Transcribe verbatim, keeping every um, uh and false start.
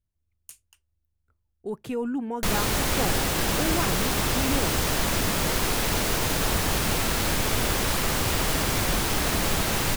Òkè Olúmọ ga púpọ̀, ó wà ní ìpínlẹ̀ Ọ̀ṣun.